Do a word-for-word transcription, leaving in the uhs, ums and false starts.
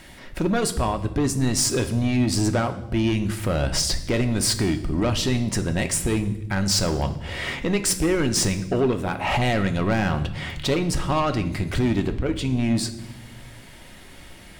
For the most part, the business of news is about being first, getting the scoop, rushing to the next thing, and so on. In experiencing all of that herring around, James Harding concluded approaching news